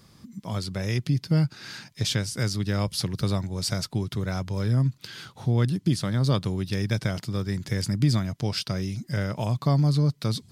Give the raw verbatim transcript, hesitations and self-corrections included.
az beépítve, és ez, ez ugye abszolút az angol száz kultúrából jön, hogy bizony az adóügyeidet el tudod intézni, bizony a postai ö, alkalmazott, az